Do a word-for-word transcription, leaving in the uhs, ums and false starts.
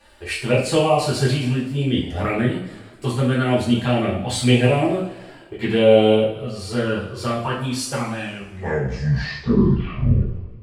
Čtvercová se seříznitými hrany, to znamená vzniká nám osmi hran, kde ze západní strany